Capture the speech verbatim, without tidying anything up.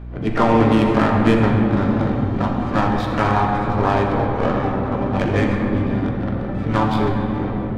Ik kan me niet vaak binnen, nou, vaak is graag geleid op, uh, op mijn leven, uh, financiën.